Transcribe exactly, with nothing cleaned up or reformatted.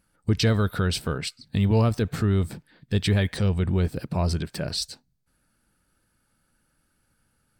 whichever occurs first, and you will have to prove that you had COVID with a positive test.